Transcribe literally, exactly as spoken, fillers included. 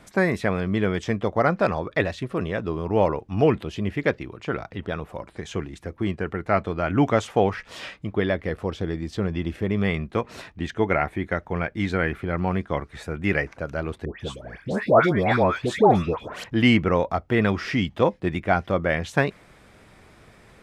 Siamo nel millenovecentoquarantanove, è la sinfonia dove un ruolo molto significativo ce l'ha il pianoforte solista, qui interpretato da Lukas Foch in quella che è forse l'edizione di riferimento discografica con la Israel Philharmonic Orchestra diretta dallo stesso Bernstein. Qua veniamo al secondo libro appena uscito dedicato a Bernstein,